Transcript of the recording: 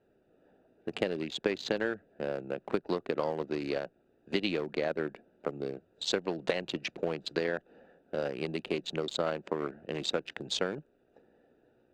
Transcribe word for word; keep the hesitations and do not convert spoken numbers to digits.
the Kennedy Space Center, and a quick look at all of the uh, video gathered from the several vantage points there uh, indicates no sign for any such concern.